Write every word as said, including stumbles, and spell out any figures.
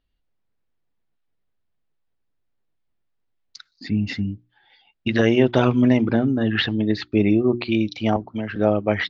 Sim, sim. E daí eu tava me lembrando, né, justamente desse período que tinha algo que me ajudava bastante